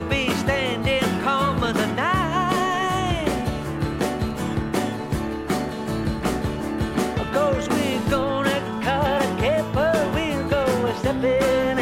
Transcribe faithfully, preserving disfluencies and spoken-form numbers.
Be standing calm of the night. Of course we're gonna cut a caper, we'll go a stepping.